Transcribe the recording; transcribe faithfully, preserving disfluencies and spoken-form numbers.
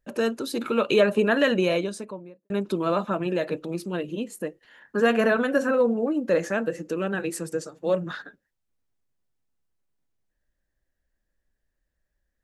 parte de tu círculo y al final del día ellos se convierten en tu nueva familia que tú mismo elegiste. O sea que realmente es algo muy interesante si tú lo analizas de esa forma.